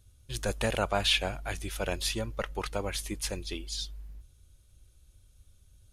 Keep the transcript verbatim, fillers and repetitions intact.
Els de terra baixa es diferencien per portar vestits senzills.